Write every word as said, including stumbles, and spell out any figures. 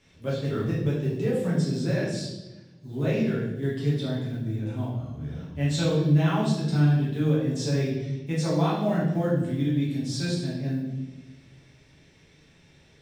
But the, the, but the difference is this. Later, your kids aren't going to be at home. Oh, yeah. And so now's the time to do it and say, it's a lot more important for you to be consistent in